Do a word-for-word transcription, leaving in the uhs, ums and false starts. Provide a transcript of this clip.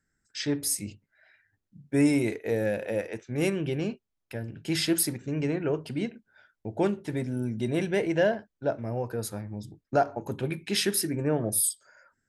شيبسي ب اتنين جنيه. كان كيس شيبسي ب اتنين جنيه اللي هو الكبير، وكنت بالجنيه الباقي ده، لا ما هو كده صحيح مظبوط، لا كنت بجيب كيس شيبسي بجنيه ونص،